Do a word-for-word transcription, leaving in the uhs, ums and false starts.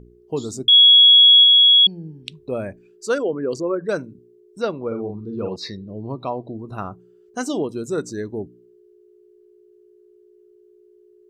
或者是嗯，对，所以我们有时候会认认为我们的友情，我们会高估它，但是我觉得这个结果